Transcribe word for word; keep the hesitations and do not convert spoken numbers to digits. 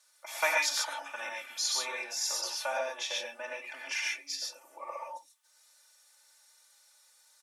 A famous company from Sweden sells furniture in many countries of the world.